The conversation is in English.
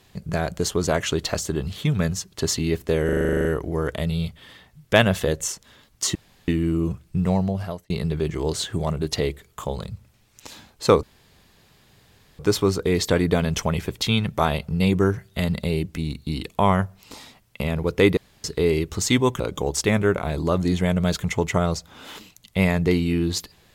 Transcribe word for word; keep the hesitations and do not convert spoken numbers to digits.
that this was actually tested in humans to see if there were any benefits to normal, healthy individuals who wanted to take choline. So this was a study done in twenty fifteen by NABER, N A B E R, and what they did is a placebo gold standard. I love these randomized controlled trials, and they used